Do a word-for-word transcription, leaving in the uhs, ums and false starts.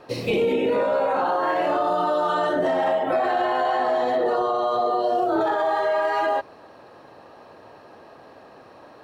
Keep your eye on that red old flag.